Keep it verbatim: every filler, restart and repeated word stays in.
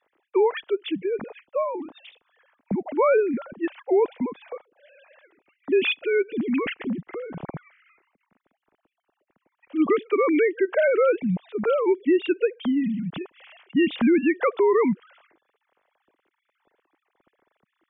То, что тебе досталось, буквально из космоса. Я считаю это немножко неправильно. С другой стороны, какая разница, да? Вот есть и такие люди. Есть люди, которым